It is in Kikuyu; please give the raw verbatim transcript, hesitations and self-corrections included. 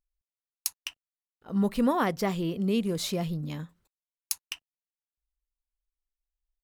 Mũkimo wa njahĩ nĩ irio cia hinya.